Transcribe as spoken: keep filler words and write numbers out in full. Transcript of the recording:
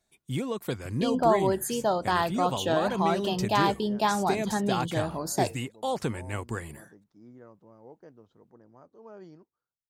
邊個會知道大角咀海景街邊間雲吞麵最好食？